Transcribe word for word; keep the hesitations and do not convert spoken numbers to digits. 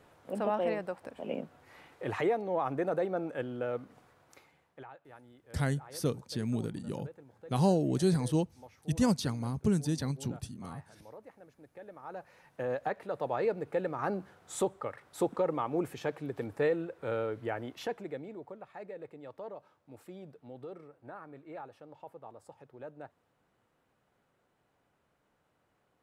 صباح الخير يا دكتور. الحقيقه انه عندنا دايما ال 开设节目的理由，然后我就想说，一定要讲吗？不能直接讲主题吗？ المرة دي احنا مش بنتكلم على أكلة طبيعية، بنتكلم عن سكر، سكر معمول في شكل تمثال، يعني شكل جميل وكل حاجة، لكن يا ترى مفيد مضر؟ نعمل إيه علشان نحافظ على صحة ولادنا؟